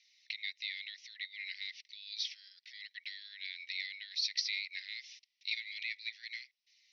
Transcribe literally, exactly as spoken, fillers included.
Looking at the under thirty-one and a half goals for Connor Bedard and the under sixty-eight and a half, even money, I believe, right now.